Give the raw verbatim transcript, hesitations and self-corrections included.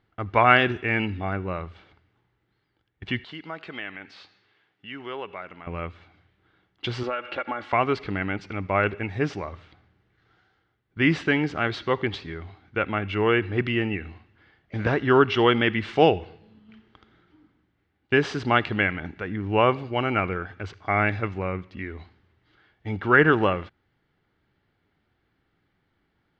Abide in my love. If you keep my commandments, you will abide in my love, just as I have kept my Father's commandments and abide in his love. These things I have spoken to you, that my joy may be in you, and that your joy may be full. This is my commandment, that you love one another as I have loved you. In greater love